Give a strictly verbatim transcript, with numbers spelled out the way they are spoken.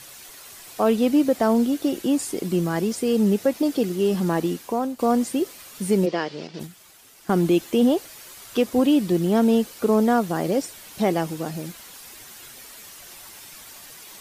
और ये भी बताऊंगी कि इस बीमारी से निपटने के लिए हमारी कौन कौन सी जिम्मेदारियां हैं। हम देखते हैं कि पूरी दुनिया में कोरोना वायरस फैला हुआ है।